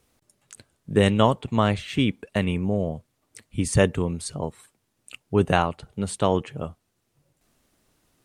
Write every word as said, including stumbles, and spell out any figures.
"They're not my sheep anymore," he said to himself, without nostalgia.